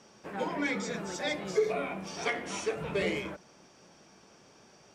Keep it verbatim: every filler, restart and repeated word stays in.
What makes it six? Six should be.